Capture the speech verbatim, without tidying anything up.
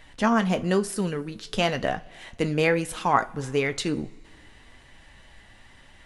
John had no sooner reached Canada than Mary's heart was there too.